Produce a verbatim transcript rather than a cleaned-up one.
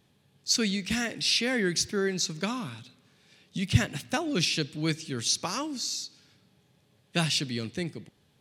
So you can't share your experience of God. You can't fellowship with your spouse. That should be unthinkable.